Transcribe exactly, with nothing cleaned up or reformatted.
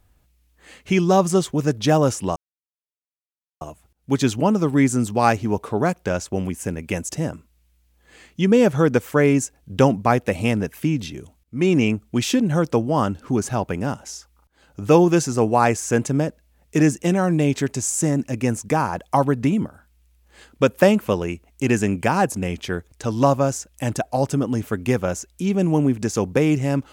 He loves us with a jealous love, which is one of the reasons why he will correct us when we sin against him. You may have heard the phrase, "Don't bite the hand that feeds you," meaning we shouldn't hurt the one who is helping us. Though this is a wise sentiment, it is in our nature to sin against God, our Redeemer. But thankfully, it is in God's nature to love us and to ultimately forgive us even when we've disobeyed him